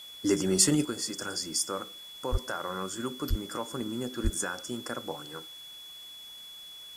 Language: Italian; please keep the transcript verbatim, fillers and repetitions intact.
Le dimensioni di questi transistor portarono allo sviluppo di microfoni miniaturizzati in carbonio.